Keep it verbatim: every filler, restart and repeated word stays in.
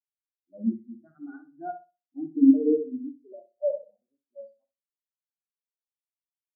لو مش مساحه معاك ده ممكن ما يجيب الاصفار